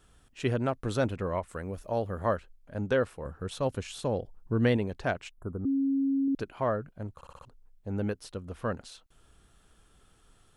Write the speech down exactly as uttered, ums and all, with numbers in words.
She had not presented her offering with all her heart, and therefore her selfish soul, remaining attached to the it hard and cold in the midst of the furnace.